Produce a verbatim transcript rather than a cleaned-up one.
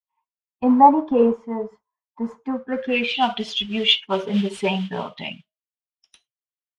In many cases, this duplication of distribution was in the same building.